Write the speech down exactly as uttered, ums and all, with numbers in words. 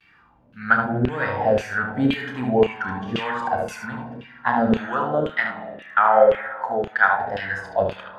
McElroy has repeatedly worked with George F. Smith, another well-known and anarcho-capitalist author.